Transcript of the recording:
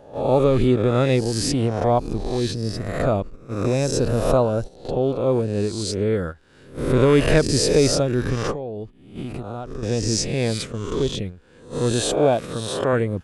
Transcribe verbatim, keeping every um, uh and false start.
Although he had been unable to see him drop the poison into the cup, a glance at Hafela told Owen that it was there. For though he kept his face under control, he could not prevent his hands from twitching, or the sweat from starting a